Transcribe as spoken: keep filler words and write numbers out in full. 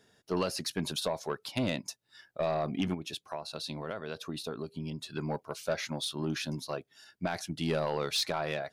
the less expensive software can't, um, even with just processing or whatever. That's where you start looking into the more professional solutions like Maxim D L or SkyX